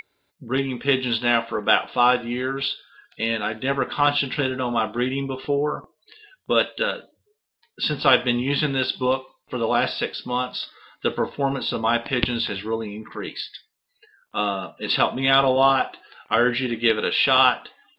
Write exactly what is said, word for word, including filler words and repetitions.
breeding pigeons now for about five years, and I'd never concentrated on my breeding before, but uh, since I've been using this book for the last six months, the performance of my pigeons has really increased. Uh, it's helped me out a lot. I urge you to give it a shot.